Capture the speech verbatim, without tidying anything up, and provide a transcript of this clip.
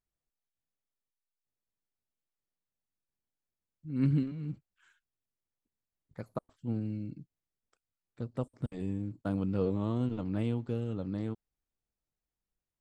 Ừm, cắt tóc ừm, cắt tóc thì toàn bình thường thôi, làm nail cơ, làm nail.